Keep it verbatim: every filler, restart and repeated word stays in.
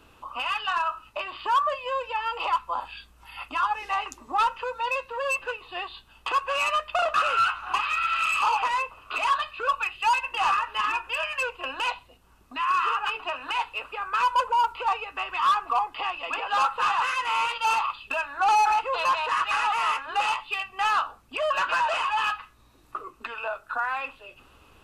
Hello. And some of you young heifers, y'all done ate one too many three pieces to be in a two-piece. Okay? Tell the truth and show the devil. Now, you need to listen. Now, you need to listen. If your mama won't tell you, baby, I'm going to tell you. We you look so honey. The Lord you look so honey. Let you know. You look a bit. You look crazy.